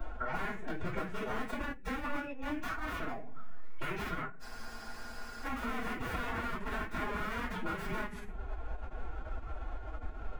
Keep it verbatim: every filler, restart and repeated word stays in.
has and becomes the ultimate daily international insurance.